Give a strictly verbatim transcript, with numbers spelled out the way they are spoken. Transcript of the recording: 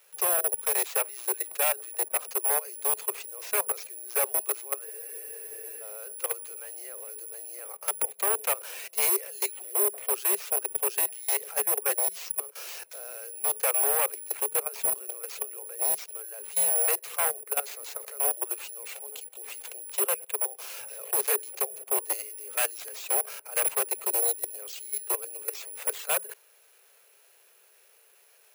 tant auprès des services de l'État, du département et d'autres financeurs, parce que nous avons besoin de, de, de, manière, de manière importante. Et les gros projets sont des projets liés à l'urbanisme, euh, notamment avec des opérations de rénovation de l'urbanisme. La ville mettra en place un certain nombre de financements qui profiteront directement euh, aux habitants pour des, des réalisations à la fois d'économie d'énergie, de rénovation de façade.